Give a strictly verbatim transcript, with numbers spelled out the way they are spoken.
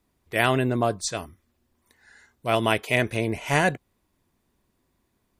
down in the mud some. While my campaign had